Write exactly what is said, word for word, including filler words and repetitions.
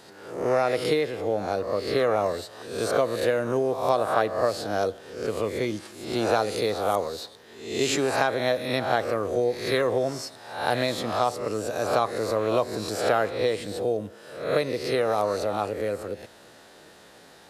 were allocated home help or care hours discovered there are no qualified personnel to fulfil these allocated hours. The issue is having an impact on home, care homes and mainstream hospitals, as doctors are reluctant to start patients home when the care hours are not available for the patient.